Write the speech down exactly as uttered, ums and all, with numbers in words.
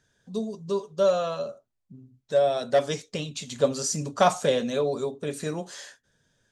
do, do- da, da, da vertente, digamos assim, do café, né? Eu, eu prefiro